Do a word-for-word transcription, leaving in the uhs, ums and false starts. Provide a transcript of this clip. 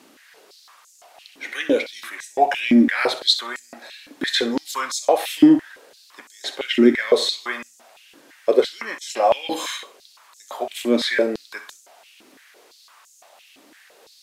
Springerstiefel, Vorkriegen, Gaspistolen, ein bisschen umfallen, saufen, die Baseballschläge rausholen, hat einen schönen Schlauch, den Kopf rasieren,